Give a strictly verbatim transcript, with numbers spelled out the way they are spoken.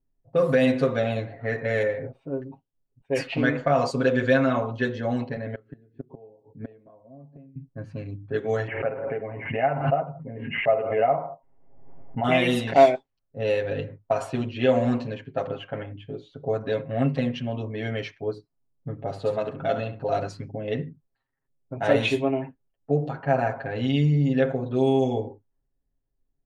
Tô bem, tô bem. É, é, Tudo como é que certinho. fala? Sobrevivendo ao dia de ontem, né? Meu filho ficou meio mal ontem, assim, pegou, parece que pegou um resfriado, sabe? Um quadro viral. Que isso, Mas, cara? é, velho, passei o dia ontem no hospital praticamente. Eu acordei, ontem a gente não dormiu e minha esposa me passou a madrugada em claro, assim, com ele. Aí, Cansativo, né? pô, pra caraca. Aí ele acordou.